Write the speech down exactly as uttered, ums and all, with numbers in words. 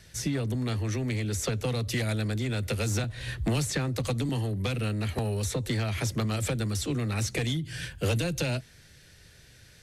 سيا ضمن هجومه للسيطرة على مدينة غزة، موسعا تقدمه برا نحو وسطها حسب ما أفاد مسؤول عسكري غداة